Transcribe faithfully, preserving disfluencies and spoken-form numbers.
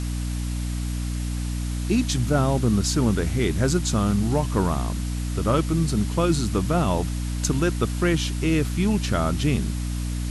Each valve in the cylinder head has its own rocker arm that opens and closes the valve to let the fresh air fuel charge in.